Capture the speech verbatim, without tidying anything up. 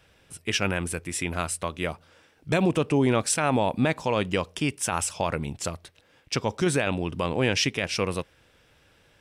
és a Nemzeti Színház tagja. Bemutatóinak száma meghaladja kétszázharmincat. Csak a közelmúltban olyan sikersorozat